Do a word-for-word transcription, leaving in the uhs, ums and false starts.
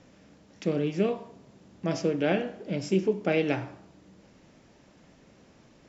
Chorizo Masoor Dal and Seafood Paella